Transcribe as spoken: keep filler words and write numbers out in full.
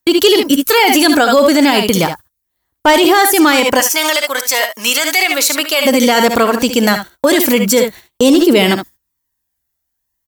ഒരിക്കലും ഇത്രയധികം പ്രകോപിതനായിട്ടില്ല. പരിഹാസ്യമായ പ്രശ്നങ്ങളെക്കുറിച്ച് നിരന്തരം വിഷമിക്കേണ്ടതില്ലാതെ പ്രവർത്തിക്കുന്ന ഒരു ഫ്രിഡ്ജ് എനിക്ക് വേണം.